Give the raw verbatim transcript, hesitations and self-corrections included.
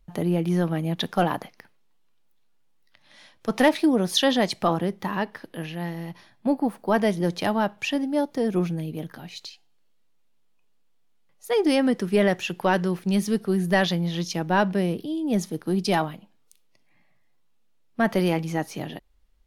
materializowania czekoladek. Potrafił rozszerzać pory tak, że mógł wkładać do ciała przedmioty różnej wielkości. Znajdujemy tu wiele przykładów niezwykłych zdarzeń życia baby i niezwykłych działań. Materializacja rzeczy.